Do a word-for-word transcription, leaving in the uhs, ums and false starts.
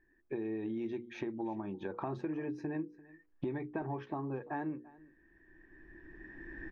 e, yiyecek bir şey bulamayınca. Kanser hücresinin yemekten hoşlandığı en